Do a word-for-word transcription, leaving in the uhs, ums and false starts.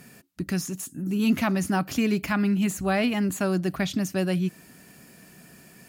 because it's the income is now clearly coming his way. And so the question is whether he